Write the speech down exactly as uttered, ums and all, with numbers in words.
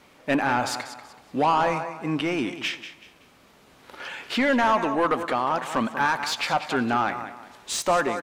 and ask, why engage? Hear now the word of God from Acts chapter nine, starting